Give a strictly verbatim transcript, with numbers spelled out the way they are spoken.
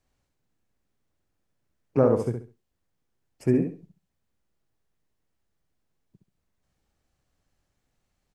Claro, sí. Sí.